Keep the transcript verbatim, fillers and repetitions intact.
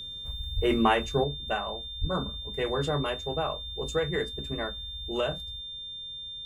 a mitral valve murmur. Okay, where's our mitral valve? Well, it's right here. It's between our left